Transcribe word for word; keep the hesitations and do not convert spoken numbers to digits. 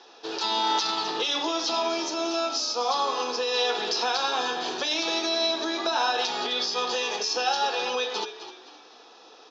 It was always the love songs every time, made everybody feel something inside and with